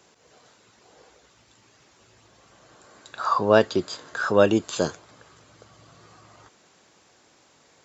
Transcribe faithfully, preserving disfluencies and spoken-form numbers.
хватит хвалиться